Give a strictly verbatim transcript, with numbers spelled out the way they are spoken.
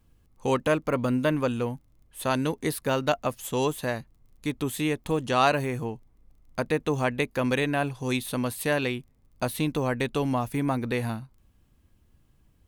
Hotel ਪ੍ਰਬੰਧਨ ਵੱਲੋਂ, ਸਾਨੂੰ ਇਸ ਗੱਲ ਦਾ ਅਫ਼ਸੋਸ ਹੈ ਕਿ ਤੁਸੀਂ ਇੱਥੋਂ ਜਾ ਰਹੇ ਹੋ ਅਤੇ ਤੁਹਾਡੇ ਕਮਰੇ ਨਾਲ ਹੋਈ ਸਮੱਸਿਆ ਲਈ ਅਸੀਂ ਤੁਹਾਡੇ ਤੋਂ ਮੁਆਫ਼ੀ ਮੰਗਦੇ ਹਾਂ।